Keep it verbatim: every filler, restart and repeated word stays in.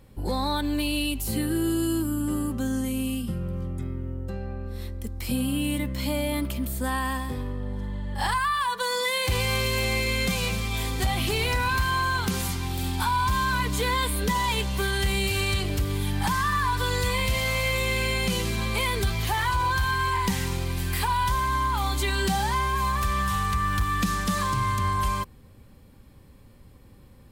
Want me to believe that Peter Pan can fly. I believe that heroes are just make-believe. I believe in the power called your love.